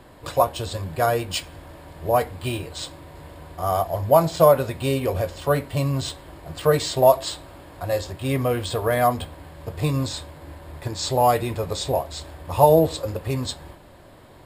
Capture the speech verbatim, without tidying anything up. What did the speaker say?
clutches engage like gears. Uh, on one side of the gear you'll have three pins and three slots, and as the gear moves around the pins can slide into the slots. The holes and the pins